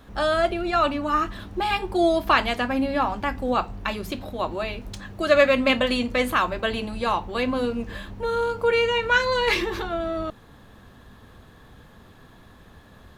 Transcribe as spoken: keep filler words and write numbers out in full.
เออนิวยอร์กดีวะแม่งกูฝันอยากจะไปนิวยอร์กแต่กูแบบอายุสิบขวบเว้ยกูจะไปเป็นเมเบลีนเป็นสาวเมเบลีนนิวยอร์กเว้ยมึงมึงกูดีใจมากเลย